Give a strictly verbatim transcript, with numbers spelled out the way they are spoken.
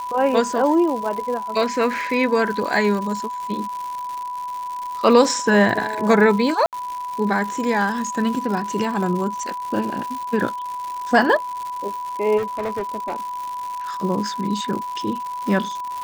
كويس بصف قوي وبعد كده احط. بصفيه برضو، ايوه بصفيه. خلاص آه، تمام. جربيها وبعتيلي، هستناكي تبعتيلي على الواتساب آه، ايه رأيك؟ فانا اوكي خلاص اتفقنا. خلاص ماشي اوكي. يلا.